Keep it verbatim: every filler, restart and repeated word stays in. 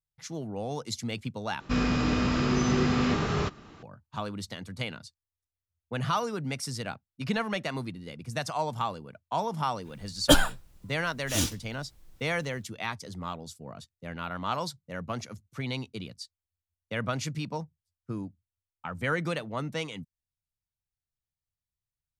actual role is to make people laugh. Or Hollywood is to entertain us. When Hollywood mixes it up, you can never make that movie today because that's all of Hollywood. All of Hollywood has decided they're not there to entertain us. They are there to act as models for us. They're not our models. They're a bunch of preening idiots. They're a bunch of people who are very good at one thing and